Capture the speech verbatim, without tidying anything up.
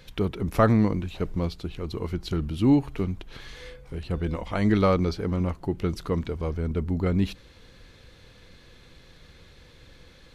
dort empfangen und ich habe Maastricht also offiziell besucht und ich habe ihn auch eingeladen, dass er mal nach Koblenz kommt. Er war während der Buga nicht